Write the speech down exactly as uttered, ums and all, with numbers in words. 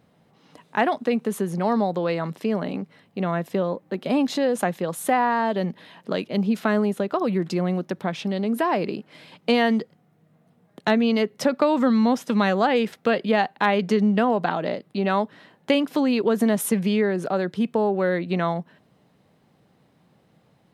I don't think this is normal the way I'm feeling. You know, I feel like anxious, I feel sad. And like, and he finally is like, oh, you're dealing with depression and anxiety. And I mean, it took over most of my life, but yet I didn't know about it, you know? Thankfully, it wasn't as severe as other people where, you know,